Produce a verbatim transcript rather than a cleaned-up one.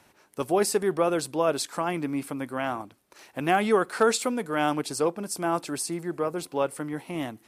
The voice of your brother's blood is crying to me from the ground. And now you are cursed from the ground, which has opened its mouth to receive your brother's blood from your hand.